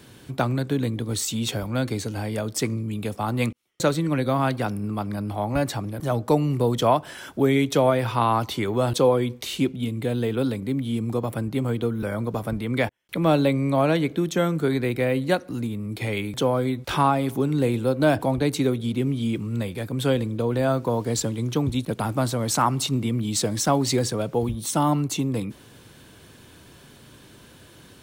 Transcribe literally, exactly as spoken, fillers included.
等咧，都令到個市場咧其實係有正面嘅反應。首先我哋講下人民銀行咧，尋日又公布咗會再下調啊，再貼現嘅利率零點二五個百分點去到兩個百分點嘅。咁啊，另外咧，亦都將佢哋嘅一年期再貸款利率咧降低至到二點二五厘嘅，咁所以令到呢一個嘅上證綜指就彈翻上去三千點以上，收市嘅時候係報三千零。